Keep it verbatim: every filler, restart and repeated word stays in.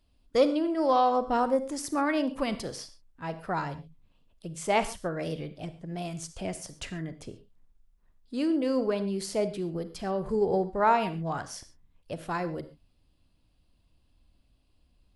"Then you knew all about it this morning, Quintus," I cried, exasperated at the man's taciturnity. "You knew when you said you would tell who O'Brien was, if I would